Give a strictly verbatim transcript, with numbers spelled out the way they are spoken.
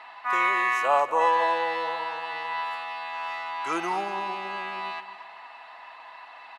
Des abords que nous